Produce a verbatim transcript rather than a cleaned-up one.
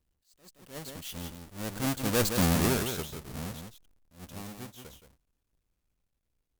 Gas machine. Welcome to Western Beer, said the pianist, and Tom did so.